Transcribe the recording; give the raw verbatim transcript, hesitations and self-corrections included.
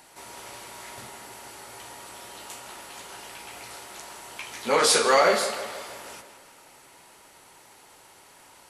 Notice it rise.